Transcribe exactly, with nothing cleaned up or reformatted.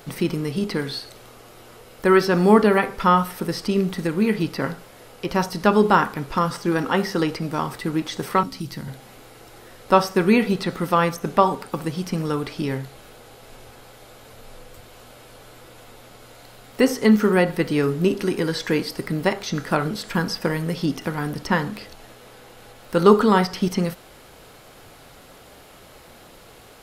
and feeding the heaters. There is a more direct path for the steam to the rear heater. It has to double back and pass through an isolating valve to reach the front heater. Thus the rear heater provides the bulk of the heating load here. This infrared video neatly illustrates the convection currents transferring the heat around the tank. The localized heating of